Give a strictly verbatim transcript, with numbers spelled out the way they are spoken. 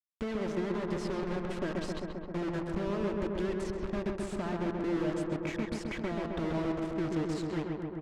There was little disorder at first, and the floor of the gate's port side moved as the troops tramped along the Fusel Street.